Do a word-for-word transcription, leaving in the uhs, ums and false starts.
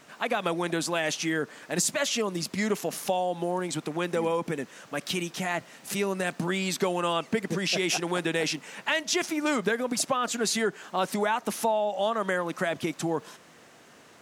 I got my windows last year, and especially on these beautiful fall mornings with the window open and my kitty cat feeling that breeze going on. Big appreciation to Window Nation. And Jiffy Lube, they're going to be sponsoring us here uh, throughout the fall on our Maryland Crab Cake Tour.